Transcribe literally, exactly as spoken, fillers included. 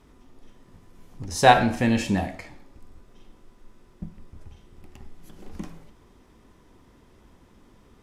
with a satin finish neck.